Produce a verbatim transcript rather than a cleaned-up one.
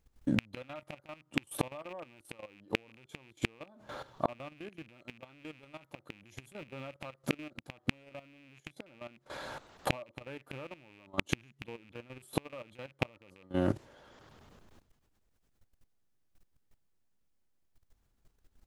döner takan ustalar var mesela, orada çalışıyorlar. Adam diyor ki ben diyor döner takıyorum. Düşünsene, döner taktığını, takmayı öğrendiğini düşünsene. Ben pa- parayı kırarım o zaman. Çünkü do- döner ustaları acayip para kazanıyor.